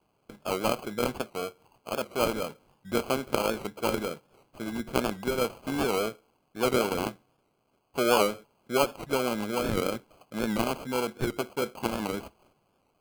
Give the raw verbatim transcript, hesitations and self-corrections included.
Alors c'est bien ça fait, ça fait agréable. Deux fois ça va être agréable. C'est du temps de bien la suivre, la verre. C'est vrai, il y a tout dans le monde, mais maintenant, c'est le téléphone qui a